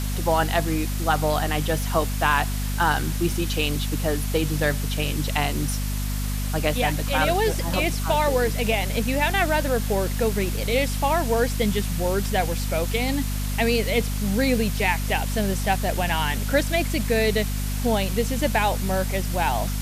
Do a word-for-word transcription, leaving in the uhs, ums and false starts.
people on every level. And I just hope that um, we see change because they deserve the change. And like I said, yeah, the clouds, and it was it's far worse. Again, if you haven't read the report, go read it. It is far worse than just words that were spoken. I mean, it's really jacked up, some of the stuff that went on. Chris makes a good point. This is about Merc as well.